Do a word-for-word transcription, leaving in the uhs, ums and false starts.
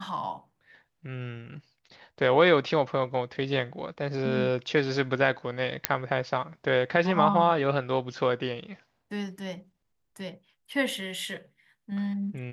好。嗯，对，我也有听我朋友跟我推荐过，但嗯，是确实是不在国内看不太上。对，开心麻哦，花有很多不错的电影。对对对对，确实是。嗯，嗯